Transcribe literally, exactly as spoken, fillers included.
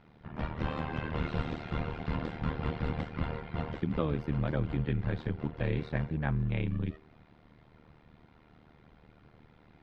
Chúng tôi xin mở đầu chương trình thời sự quốc tế sáng thứ Năm ngày mười